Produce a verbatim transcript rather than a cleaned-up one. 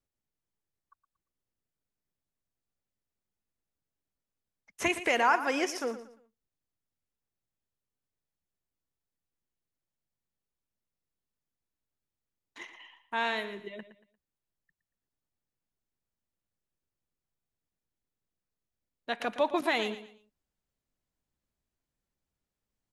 Você esperava isso? Ai, meu Deus. Daqui a pouco vem.